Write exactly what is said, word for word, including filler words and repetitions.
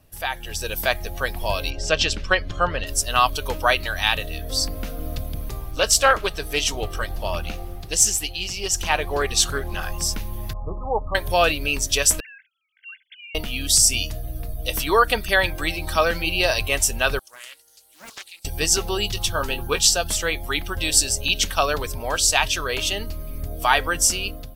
factors that affect the print quality, such as print permanence and optical brightener additives. Let's start with the visual print quality. This is the easiest category to scrutinize. Visual print quality means just the and you see. If you are comparing breathing color media against another brand, you are looking to visibly determine which substrate reproduces each color with more saturation, vibrancy,